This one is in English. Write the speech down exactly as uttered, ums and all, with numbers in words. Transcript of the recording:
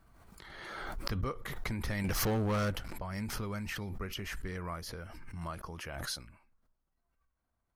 The book contained a foreword by influential British beer writer Michael Jackson.